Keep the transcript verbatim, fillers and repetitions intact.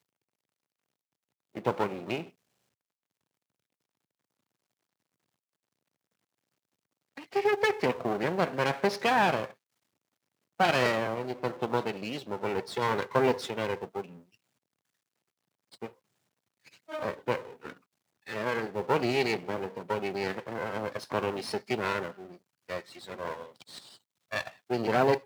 i topolini. E te ne metti alcuni, andarmene a pescare, fare ogni tanto modellismo, collezione, collezionare topolini. Sì. Eh, beh, eh, i topolini, beh, i topolini eh, escono ogni settimana, quindi eh, ci sono... Eh, quindi la lettura